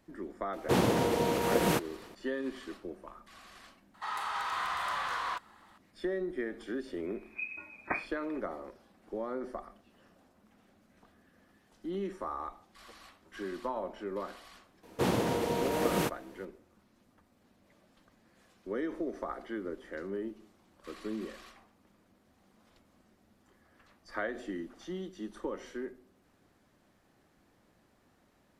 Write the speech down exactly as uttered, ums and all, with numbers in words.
民主发展还是坚实步伐，坚决执行香港国安法，依法止暴制乱，拨乱反正，维护法治的权威和尊严，采取积极措施，